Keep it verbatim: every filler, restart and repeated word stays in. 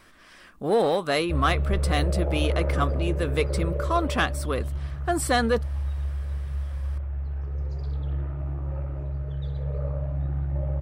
Or they might pretend to be a company the victim contracts with and send the